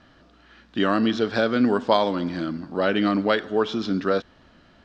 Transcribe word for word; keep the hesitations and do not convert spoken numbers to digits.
The armies of heaven were following him, riding on white horses and dressed